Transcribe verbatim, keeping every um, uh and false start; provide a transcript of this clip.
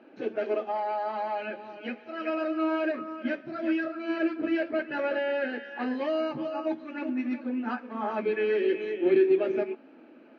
വിശുദ്ധ ഖുർആൻ എത്ര വളർന്നാലും എത്ര ഉയർന്നാലും പ്രിയപ്പെട്ടവരെ, അല്ലാഹു നമുക്ക് തന്നിരിക്കുന്ന ആത്മാവിനെ ഒരു ദിവസം